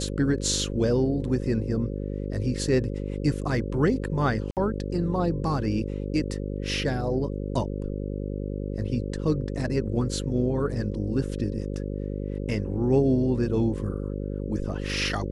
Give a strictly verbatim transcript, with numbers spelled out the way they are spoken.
spirit swelled within him, and he said, "If I break my heart in my body, it shall up." And he tugged at it once more and lifted it, and rolled it over with a shout.